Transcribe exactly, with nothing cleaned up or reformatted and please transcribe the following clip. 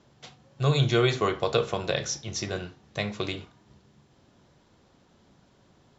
No injuries were reported from the incident thankfully